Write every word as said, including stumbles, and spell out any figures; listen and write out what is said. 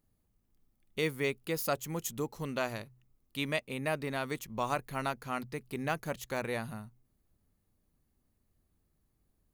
ਇਹ ਵੇਖ ਕੇ ਸੱਚਮੁੱਚ ਦੁੱਖ ਹੁੰਦਾ ਹੈ ਕਿ ਮੈਂ ਇਨ੍ਹਾਂ ਦਿਨਾਂ ਵਿੱਚ ਬਾਹਰ ਖਾਣਾ ਖਾਣ 'ਤੇ ਕਿੰਨਾ ਖ਼ਰਚ ਕਰ ਰਿਹਾ ਹਾਂ।